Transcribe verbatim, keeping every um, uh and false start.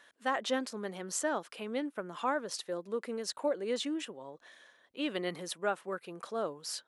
That gentleman himself came in from the harvest field looking as courtly as usual, even in his rough working clothes.